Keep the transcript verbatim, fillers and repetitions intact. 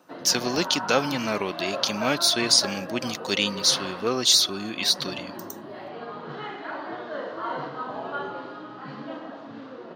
Це великі давні народи, які мають своє самобутнє коріння, свою велич, свою історію.